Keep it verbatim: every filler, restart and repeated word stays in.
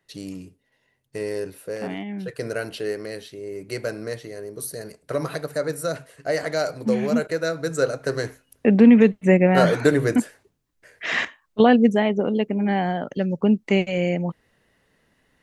ماشي. الف تمام. تشيكن رانش ماشي، جبن ماشي، يعني بص يعني طالما حاجه فيها بيتزا اي حاجه مدوره كده بيتزا لا تمام. ادوني بيتزا يا اه جماعة. ادوني بيتزا. والله البيتزا، عايزة اقول لك ان انا لما كنت